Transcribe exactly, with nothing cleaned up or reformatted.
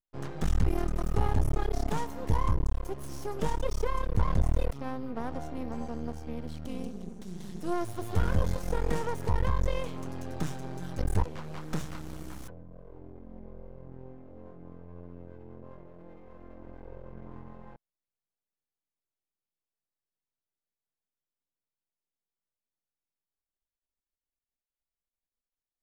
Fühlt sich unglaublich an, weil es nie kann, weil es niemand anders wie dich gibt. Du hast was Magisches an dir, was keiner sieht.